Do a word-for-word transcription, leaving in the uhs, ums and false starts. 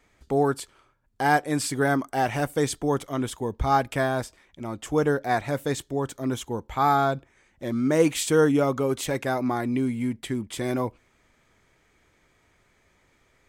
Sports, at Instagram at Hefe Sports underscore podcast, and on Twitter at Hefe Sports underscore pod. And make sure y'all go check out my new YouTube channel.